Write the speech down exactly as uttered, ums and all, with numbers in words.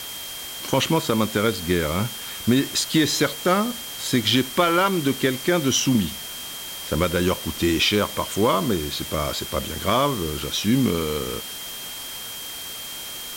Franchement, ça m'intéresse guère, hein. Mais ce qui est certain, c'est que j'ai pas l'âme de quelqu'un de soumis. Ça m'a d'ailleurs coûté cher parfois, mais c'est pas, c'est pas bien grave, j'assume. Euh...